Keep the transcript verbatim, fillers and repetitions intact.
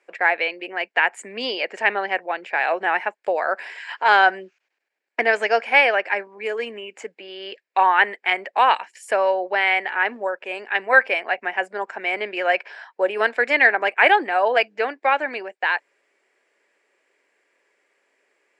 driving, being like, that's me. At the time I only had one child. Now I have four. Um, and I was like, okay, like I really need to be on and off. So when I'm working, I'm working. Like my husband will come in and be like, what do you want for dinner? And I'm like, I don't know. Like, don't bother me with that.